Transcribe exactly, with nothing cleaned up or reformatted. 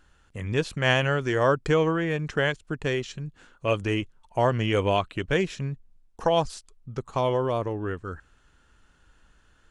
In this manner the artillery and transportation of the Army of Occupation crossed the Colorado River.